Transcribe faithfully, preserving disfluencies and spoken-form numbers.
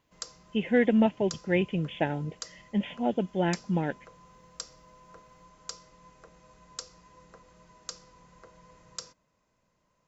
He heard a muffled grating sound and saw the black mark.